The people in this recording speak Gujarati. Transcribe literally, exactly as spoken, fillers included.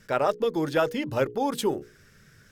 સકારાત્મક ઉર્જાથી ભરપૂર છું.